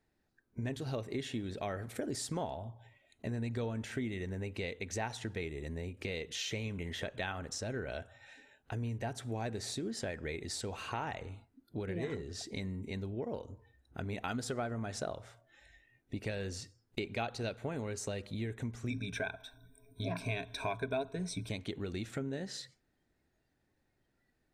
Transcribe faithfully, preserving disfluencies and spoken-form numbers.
mental health issues are fairly small, and then they go untreated, and then they get exacerbated, and they get shamed and shut down, et cetera. I mean, that's why the suicide rate is so high, what it yeah. is in, in the world. I mean, I'm a survivor myself, because it got to that point where it's like, you're completely trapped. You yeah. can't talk about this. You can't get relief from this.